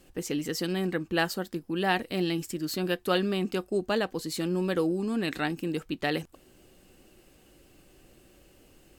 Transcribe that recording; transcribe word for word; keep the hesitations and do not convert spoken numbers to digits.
especialización en reemplazo articular en la institución que actualmente ocupa la posición número uno en el ranking de hospitales.